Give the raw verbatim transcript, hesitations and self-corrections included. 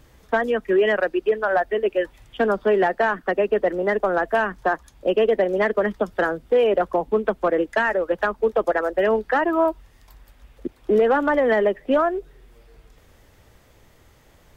años que viene repitiendo en la tele que yo no soy la casta, que hay que terminar con la casta, eh, que hay que terminar con estos transeros, con Juntos por el Cargo, que están juntos para mantener un cargo, le va mal en la elección